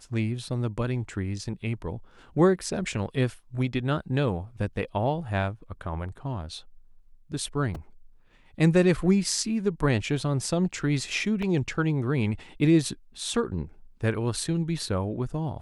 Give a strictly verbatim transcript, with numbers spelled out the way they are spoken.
leaves on the budding trees in April were exceptional if we did not know that they all have a common cause, the spring, and that if we see the branches on some trees shooting and turning green, it is certain that it will soon be so with all.